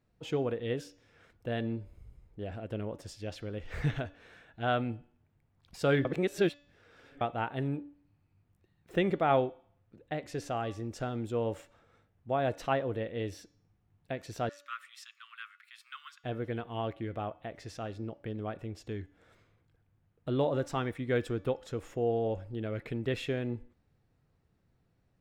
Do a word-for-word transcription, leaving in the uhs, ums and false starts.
not sure what it is, then yeah, I don't know what to suggest really. um, so we can get to about that and think about exercise in terms of why I titled it is exercise is bad for you, said no one ever, because no one's ever going to argue about exercise not being the right thing to do. A lot of the time, if you go to a doctor for, you know, a condition,